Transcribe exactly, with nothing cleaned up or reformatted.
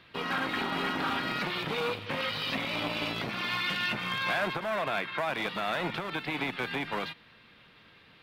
And tomorrow night, Friday at nine, tune to T V fifty for a